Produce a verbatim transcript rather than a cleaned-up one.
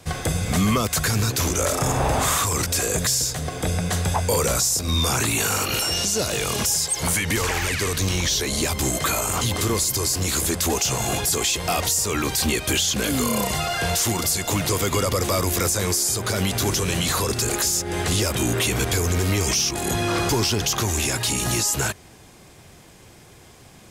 Matka Natura, Hortex oraz Marian Zając wybiorą najdorodniejsze jabłka i prosto z nich wytłoczą coś absolutnie pysznego. Twórcy kultowego rabarbaru wracają z sokami tłoczonymi Hortex, jabłkiem pełnym miąższu, porzeczką jakiej nie znają.